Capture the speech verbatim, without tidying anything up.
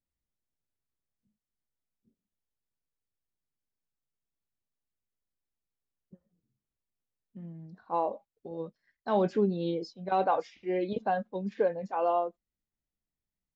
嗯，好，我那我祝你寻找导师一帆风顺，能找到